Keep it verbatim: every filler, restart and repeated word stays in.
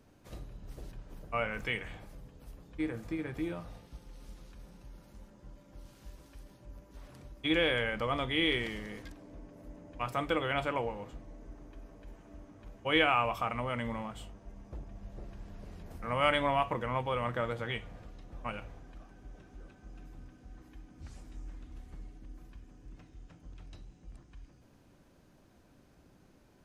A ver, el tigre. Tigre, el tigre, tío. Tigre tocando aquí bastante lo que viene a ser los huevos. Voy a bajar, no veo ninguno más. Pero no veo ninguno más porque no lo podré marcar desde aquí. Vaya.